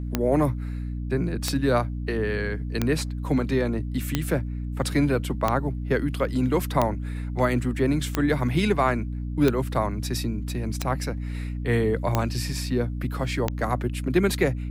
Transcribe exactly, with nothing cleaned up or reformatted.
Warner, den øh, tidligere øh, næstkommanderende i FIFA fra Trinidad og Tobago, her ytrer i en lufthavn, hvor Andrew Jennings følger ham hele vejen ud af lufthavnen til, sin, til hans taxa, øh, og han til sidst siger, because you're garbage. Men det, man skal